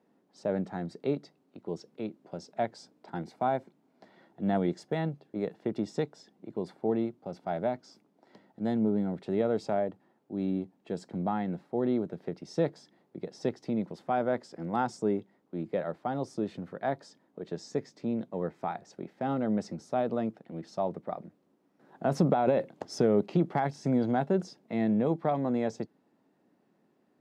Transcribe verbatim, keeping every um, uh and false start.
seven times eight equals eight plus x times five. And now we expand, we get fifty-six equals forty plus five x. And then moving over to the other side, we just combine the forty with the fifty-six, we get sixteen equals five x, and lastly, we get our final solution for x, which is sixteen over five. So we found our missing side length, and we've solved the problem. That's about it. So keep practicing these methods, and no problem on the S A T.